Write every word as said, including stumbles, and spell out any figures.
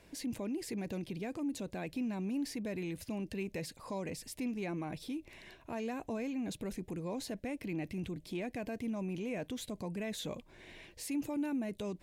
συμφωνήσει με τον Κυριάκο Μητσοτάκη να μην συμπεριληφθούν τρίτες χώρες στην διαμάχη, αλλά ο Έλληνας Πρωθυπουργός επέκρινε την Τουρκία κατά την ομιλία του στο Κογκρέσο. Σύμφωνα με το